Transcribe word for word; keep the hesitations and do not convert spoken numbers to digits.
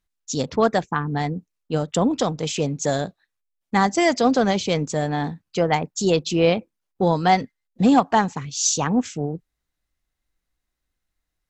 解脱的法门，有种种的选择。那这个种种的选择呢，就来解决我们没有办法降服